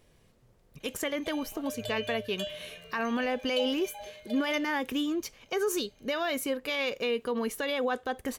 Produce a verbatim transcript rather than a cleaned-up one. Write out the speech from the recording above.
Excelente gusto musical para quien armó la playlist. No era nada cringe. Eso sí, debo decir que eh, como historia de Wattpad que